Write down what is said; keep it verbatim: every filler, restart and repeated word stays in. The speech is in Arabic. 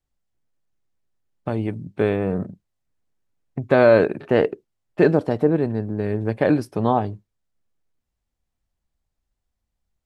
طيب آه، انت ت- تقدر تعتبر ان الذكاء الاصطناعي